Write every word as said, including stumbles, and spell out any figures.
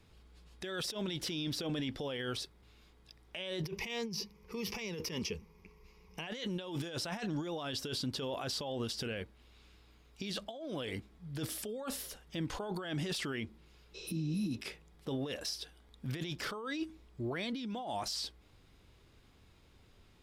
There are so many teams, so many players, and it depends who's paying attention. And I didn't know this. I hadn't realized this until I saw this today. He's only the fourth in program history. Eek, the list. Vinny Curry, Randy Moss,